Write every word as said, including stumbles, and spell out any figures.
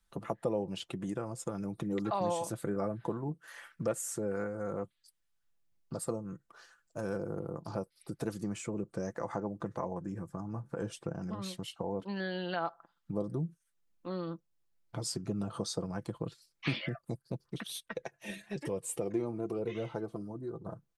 طب حتى لو مش كبيرة مثلا، يعني ممكن يقول لك مش اه. يسافر العالم كله، بس آه مثلا آه هتترفدي من الشغل بتاعك او حاجة ممكن تعوضيها، فاهمة؟ فقشطة يعني، مم. مش مش حوار. لا. برضو مم. حاسس الجنة هيخسر معاكي خالص. طب هتستخدمي أمنية تغيري بيها حاجة في الماضي ولا؟